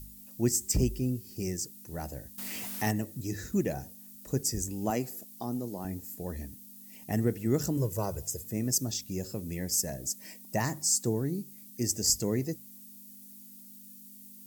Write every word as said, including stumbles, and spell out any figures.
was taking his brother. And Yehuda puts his life on the line for him. And Rabbi Yerucham Levavitz, the famous Mashgiach of Mir, says that story is the story that